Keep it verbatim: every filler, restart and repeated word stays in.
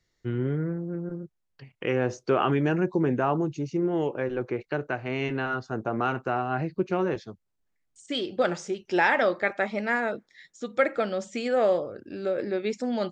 Mm, esto, a mí me han recomendado muchísimo eh, lo que es Cartagena, Santa Marta. ¿Has escuchado de eso? Sí, bueno, sí, claro, Cartagena, súper conocido, lo, lo he visto un montón